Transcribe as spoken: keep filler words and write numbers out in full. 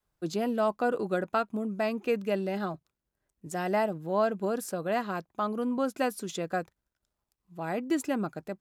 म्हजें लॉकर उगडपाक म्हूण बँकेत गेल्लें हांव, जाल्यार वरभर सगळे हात पांगरून बसल्यात सुशेगाद. वायट दिसलें म्हाका तें पळोवन.